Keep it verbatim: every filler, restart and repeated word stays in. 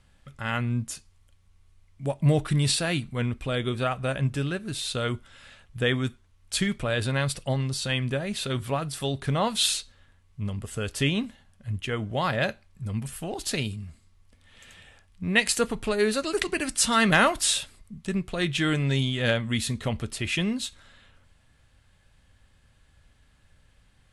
And what more can you say when a player goes out there and delivers? So they were two players announced on the same day. So Vlad Volkanovs, number thirteen, and Joe Wyatt, number fourteen. Next up, a player who's had a little bit of a timeout. Didn't play during the uh, recent competitions.